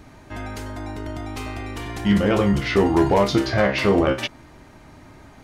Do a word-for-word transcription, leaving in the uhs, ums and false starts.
Emailing the show robots attack show at